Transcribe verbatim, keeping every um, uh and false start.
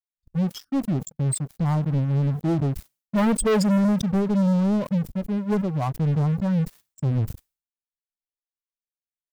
pay tribute to their flag in the line of duty. Now it's raising money to build a memorial on Pueblo River Walk in downtown Saint Louis.